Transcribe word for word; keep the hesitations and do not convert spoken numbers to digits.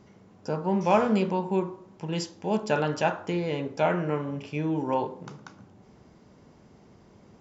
Kebun Baru Neighbourhood Police Post Jalan Jati and Cairnhill Road